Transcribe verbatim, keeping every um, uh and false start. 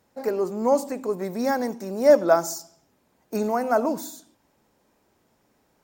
que los gnósticos vivían en tinieblas y no en la luz.